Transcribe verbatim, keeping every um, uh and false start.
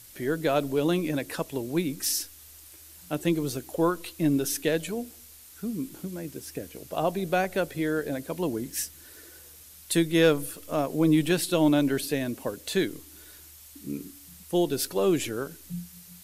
here, God willing, in a couple of weeks. I think it was a quirk in the schedule. Who who made the schedule? But I'll be back up here in a couple of weeks to give uh, When You Just Don't Understand Part Two. Full disclosure,